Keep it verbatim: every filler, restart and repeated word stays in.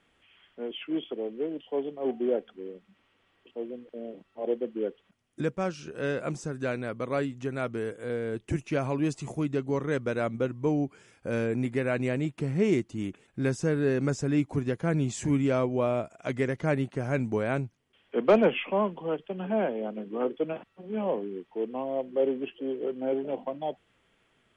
سویسرا دەخوازن ئەو بیاکرێ دەخوازن ئارەدە بیاکرێ. لە پاش ئەم سەردانە بەڕای جەنابێ تورکیا هەڵوێستی خۆی دەگۆڕێ بەرامبەر بەو نیگەرانیانی کە هەیەی لەسەر مەسەلەی کوردەکانی سووریا و ئەگەرەکانی کە هەن بۆیان بەڵێ شخوا گوهرتن هەیە یانە گوهرتن هەیە کۆنا بەری گشتی نارینە خۆ نات